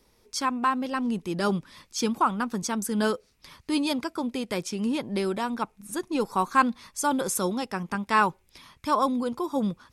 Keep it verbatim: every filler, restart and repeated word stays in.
một trăm ba mươi lăm nghìn tỷ đồng, chiếm khoảng năm phần trăm dư nợ. Tuy nhiên, các công ty tài chính hiện đều đang gặp rất nhiều khó khăn do nợ xấu ngày càng tăng cao. Theo ông Nguyễn Quốc Hùng,